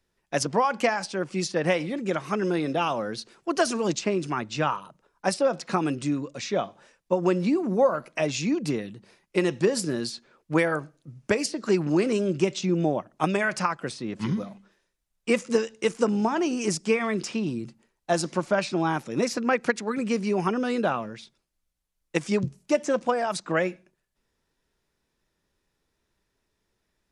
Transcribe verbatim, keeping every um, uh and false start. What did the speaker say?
As a broadcaster, if you said, hey, you're going to get one hundred million dollars, well, it doesn't really change my job. I still have to come and do a show. But when you work, as you did, in a business where basically winning gets you more, a meritocracy, if you mm-hmm. will, if the if the money is guaranteed as a professional athlete, and they said, Mike Pritchard, we're going to give you one hundred million dollars. If you get to the playoffs, great.